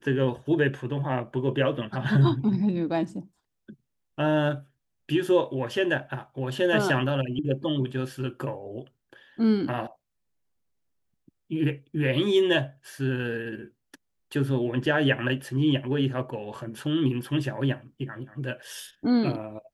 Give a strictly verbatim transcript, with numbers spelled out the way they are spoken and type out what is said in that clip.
这个湖北普通话不够标准哈。没关系。呃，比如说我现在啊，我现在嗯想到了一个动物，就是狗嗯啊。原原因呢是，就是我们家养了，曾经养过一条狗，很聪明，从小养养养的。嗯呃，